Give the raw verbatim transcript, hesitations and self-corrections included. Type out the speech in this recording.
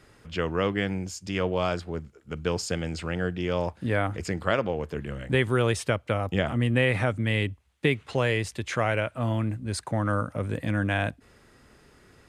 Joe Rogan's deal was with the Bill Simmons Ringer deal. Yeah. It's incredible what they're doing. They've really stepped up. Yeah. I mean, they have made big plays to try to own this corner of the internet.